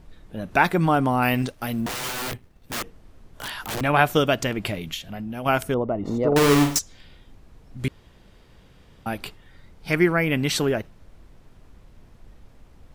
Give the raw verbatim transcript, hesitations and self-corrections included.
But in the back of my mind, I know, I know how I feel about David Cage, and I know how I feel about his yep. stories. Like, Heavy Rain initially, I